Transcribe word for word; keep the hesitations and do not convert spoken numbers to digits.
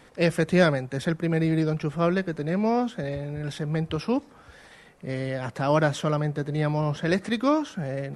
Efectivamente, es el primer híbrido enchufable que tenemos en el segmento S U V. Eh, hasta ahora solamente teníamos eléctricos, eh,